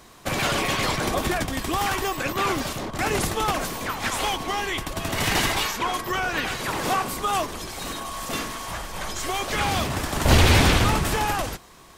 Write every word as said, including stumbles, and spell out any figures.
Okay, we blind them and move! Ready, smoke! Smoke ready! Smoke ready! Pop smoke! Smoke out! Smoke's out!